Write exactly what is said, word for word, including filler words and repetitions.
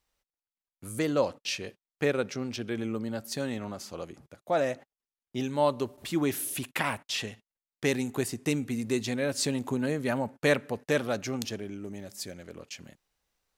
veloce per raggiungere l'illuminazione in una sola vita? Qual è il modo più efficace per in questi tempi di degenerazione in cui noi viviamo per poter raggiungere l'illuminazione velocemente?